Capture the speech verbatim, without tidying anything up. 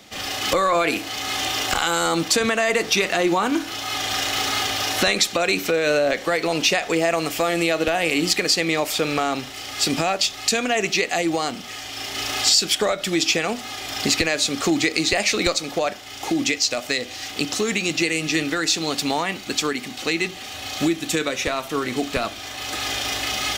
Alrighty, um, Terminator Jet A one. Thanks, buddy, for the great long chat we had on the phone the other day. He's going to send me off some um, some parts. Terminator Jet A one. Subscribe to his channel. He's going to have some cool jet. He's actually got some quite cool jet stuff there, including a jet engine very similar to mine that's already completed with the turbo shaft already hooked up.